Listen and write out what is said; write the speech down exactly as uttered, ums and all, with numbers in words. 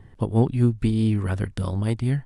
But won't you be rather dull, my dear?